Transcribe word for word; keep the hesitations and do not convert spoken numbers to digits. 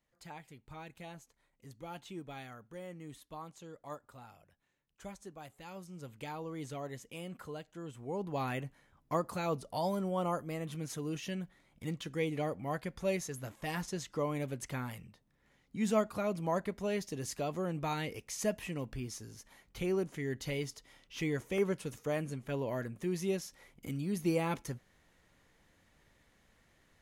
Tactic Podcast is brought to you by our brand new sponsor, ArtCloud. Trusted by thousands of galleries, artists, and collectors worldwide, ArtCloud's all-in-one art management solution and integrated art marketplace is the fastest growing of its kind. Use ArtCloud's marketplace to discover and buy exceptional pieces tailored for your taste, share your favorites with friends and fellow art enthusiasts, and use the app to